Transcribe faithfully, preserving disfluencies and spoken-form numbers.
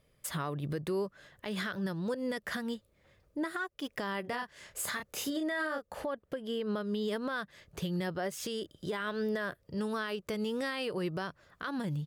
ꯁꯥꯎꯔꯤꯕꯗꯨ ꯑꯩꯍꯥꯛꯅ ꯃꯨꯟꯅ ꯈꯪꯏ꯫ ꯅꯍꯥꯛꯀꯤ ꯀꯥꯔꯗ ꯁꯥꯊꯤꯅ ꯈꯣꯠꯄꯒꯤ ꯃꯃꯤ ꯑꯃ ꯊꯦꯡꯅꯕ ꯑꯁꯤ ꯌꯥꯝꯅ ꯅꯨꯡꯉꯥꯏꯇꯅꯤꯡꯉꯥꯏ ꯑꯣꯏꯕ ꯑꯃꯅꯤ꯫